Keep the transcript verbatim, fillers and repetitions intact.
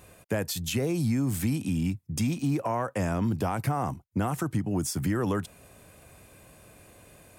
That's J U V E D E R M dot com. Not for people with severe allergic.